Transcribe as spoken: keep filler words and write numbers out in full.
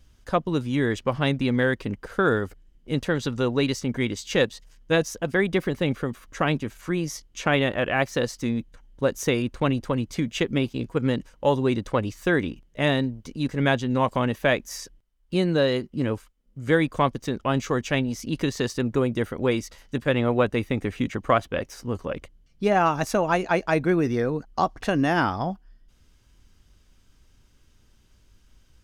couple of years behind the American curve in terms of the latest and greatest chips. That's a very different thing from trying to freeze China at access to, let's say, twenty twenty-two chip-making equipment all the way to twenty thirty. And you can imagine knock-on effects in the, you know, very competent onshore Chinese ecosystem going different ways depending on what they think their future prospects look like. Yeah, so I, I, I agree with you. Up to now,